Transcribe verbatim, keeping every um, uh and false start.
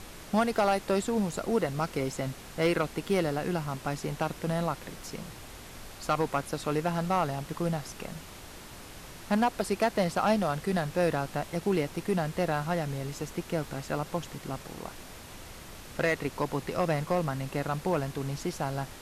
Monika laittoi suuhunsa uuden makeisen ja irrotti kielellä ylähampaisiin tarttuneen lakritsiin. Savupatsas oli vähän vaaleampi kuin äsken. Hän nappasi käteensä ainoan kynän pöydältä ja kuljetti kynän terää hajamielisesti keltaisella postitlapulla. Fredrik koputti oveen kolmannen kerran puolen tunnin sisällä